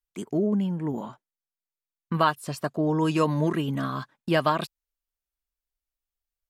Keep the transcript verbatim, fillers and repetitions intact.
asetti uunin luo. Vatsasta kuului jo murinaa ja vars